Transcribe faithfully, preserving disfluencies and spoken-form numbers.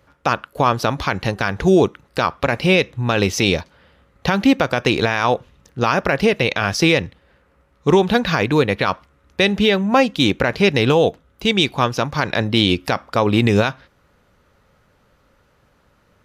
ตัดความสัมพันธ์ทางการทูตกับประเทศมาเลเซียทั้งที่ปกติแล้วหลายประเทศในอาเซียนรวมทั้งไทยด้วยนะครับเป็นเพียงไม่กี่ประเทศในโลกที่มีความสัมพันธ์อันดีกับเกาหลีเหนือ